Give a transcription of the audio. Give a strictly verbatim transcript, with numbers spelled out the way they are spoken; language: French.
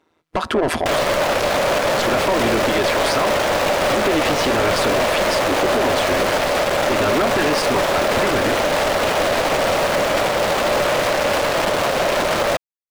Partout en France, sous la forme d'une obligation simple, vous bénéficiez d'un versement fixe de photos mensuelles et d'un intéressement à plus-value